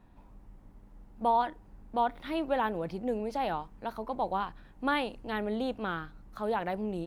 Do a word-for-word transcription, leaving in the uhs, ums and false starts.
บอสบอสให้เวลาหนูอาทิตย์นึงไม่ใช่หรอแล้วเขาก็บอกว่าไม่งานมันรีบมาเขาอยากได้พรุ่งนี้